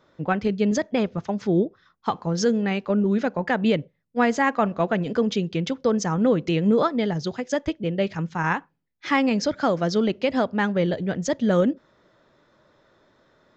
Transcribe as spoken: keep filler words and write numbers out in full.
Cảnh quan thiên nhiên rất đẹp và phong phú. Họ có rừng này, có núi và có cả biển. Ngoài ra còn có cả những công trình kiến trúc tôn giáo nổi tiếng nữa nên là du khách rất thích đến đây khám phá. Hai ngành xuất khẩu và du lịch kết hợp mang về lợi nhuận rất lớn.